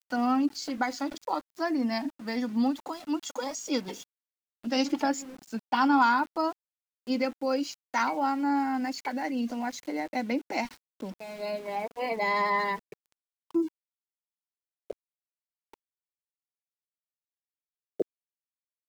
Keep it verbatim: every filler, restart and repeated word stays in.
bastante, bastante fotos ali, né? Vejo muito, muitos conhecidos. Muita gente que tá, tá na Lapa e depois tá lá na, na escadaria. Então, eu acho que ele é, é bem perto. É verdade.